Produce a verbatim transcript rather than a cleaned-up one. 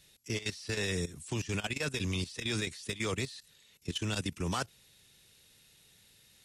es eh, funcionaria del Ministerio de Exteriores, es una diplomática.